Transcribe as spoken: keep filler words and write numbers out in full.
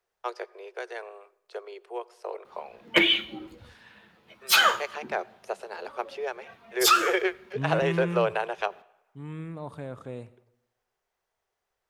นอกจากนี้ก็ยังจะมีพวกโซนของ คล้ายๆกับศาสนาและความเชื่อไหมหรือ อะไรโซนๆนั้นนะครับ อืมโอเคโอเค